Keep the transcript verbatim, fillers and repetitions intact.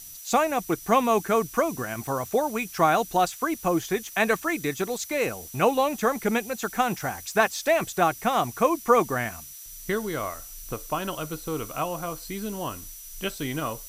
Sign up with promo code PROGRAM for a four-week trial plus free postage and a free digital scale. No long-term commitments or contracts. That's Stamps dot com, code PROGRAM. Here we are, the final episode of Owl House Season one. Just so you know,